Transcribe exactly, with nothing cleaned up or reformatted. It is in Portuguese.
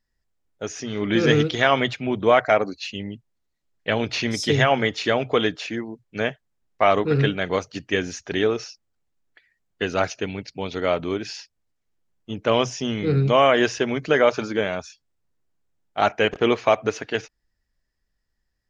Assim, o Luiz Henrique Uhum. realmente mudou a cara do time. É um time que Sim. realmente é um coletivo, né? Parou com aquele Uhum. negócio de ter as estrelas, apesar de ter muitos bons jogadores. Então, assim, Uhum. nó, ia ser muito legal se eles ganhassem. Até pelo fato dessa questão.